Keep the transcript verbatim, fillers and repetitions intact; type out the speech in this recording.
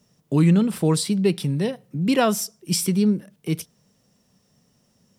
oyunun force feedback'inde biraz istediğim etki